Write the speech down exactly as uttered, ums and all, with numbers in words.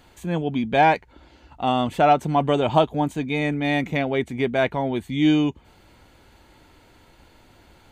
And then we'll be back. Um, shout out to my brother Huck once again, man. Can't wait to get back on with you.